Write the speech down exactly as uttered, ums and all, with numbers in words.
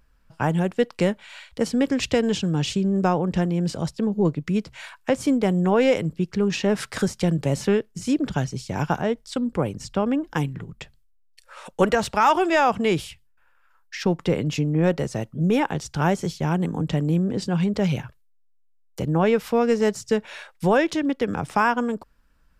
Reinhold Wittke, des mittelständischen Maschinenbauunternehmens aus dem Ruhrgebiet, als ihn der neue Entwicklungschef Christian Wessel, siebenunddreißig Jahre alt, zum Brainstorming einlud. »Und das brauchen wir auch nicht«, schob der Ingenieur, der seit mehr als dreißig Jahren im Unternehmen ist, noch hinterher. Der neue Vorgesetzte wollte mit dem erfahrenen